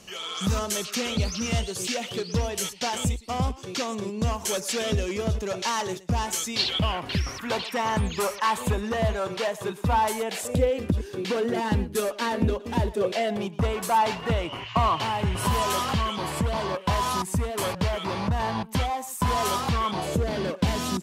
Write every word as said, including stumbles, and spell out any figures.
No me tengas miedo si es que voy despacio, oh, con un ojo al suelo y otro al espacio, oh, flotando, acelero desde el fire escape, volando, ando alto en mi day by day, oh. Hay un cielo como suelo, es un cielo de diamantes, cielo como suelo, es un